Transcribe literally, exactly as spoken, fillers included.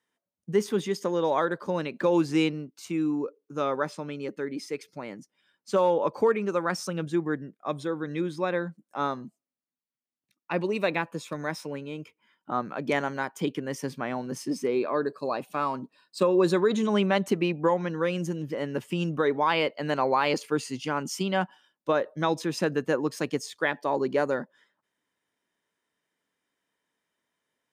this was just a little article, and it goes into the WrestleMania thirty-six plans. So according to the Wrestling Observer, Observer newsletter, um, I believe I got this from Wrestling Incorporated. Um, again, I'm not taking this as my own. This is a article I found. So it was originally meant to be Roman Reigns and, and The Fiend Bray Wyatt, and then Elias versus John Cena. But Meltzer said that that looks like it's scrapped altogether.